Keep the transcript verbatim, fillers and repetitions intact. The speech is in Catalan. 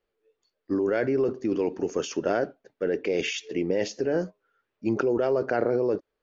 L'horari lectiu del professorat per aqueix trimestre inclourà la càrrega lectiva.